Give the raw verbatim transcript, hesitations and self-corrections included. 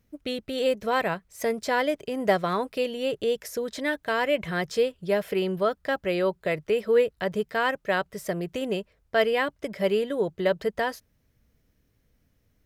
P P A द्वारा संचालित इन दवाओं के लिए एक सूचना कार्य ढांचे या फ़्रेमवर्क का प्रयोग करते हुए अधिकार प्राप्त समिति ने पर्याप्त घरेलू उपलब्धता